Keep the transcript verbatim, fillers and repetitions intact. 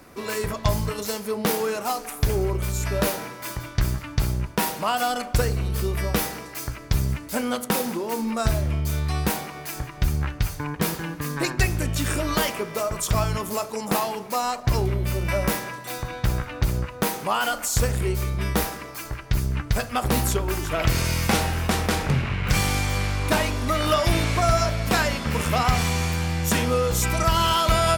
Leven anders en veel mooier had voorgesteld, maar dat het tegenvalt, en dat komt door mij. Ik denk dat je gelijk hebt dat het schuin of vlak onhoudbaar overhelt, maar dat zeg ik niet, het mag niet zo zijn. Kijk me lopen, kijk me gaan, zien we stralen.